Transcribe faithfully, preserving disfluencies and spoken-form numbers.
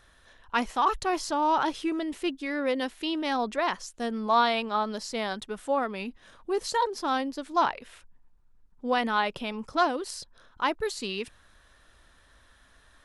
I thought I saw a human figure in a female dress then lying on the sand before me, with some signs of life. When I came close, I perceived